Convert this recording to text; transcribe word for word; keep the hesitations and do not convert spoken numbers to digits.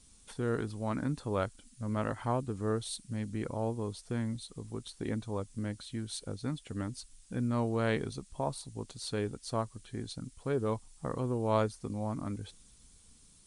If there is one intellect, no matter how diverse may be all those things of which the intellect makes use as instruments, in no way is it possible to say that Socrates and Plato are otherwise than one understanding.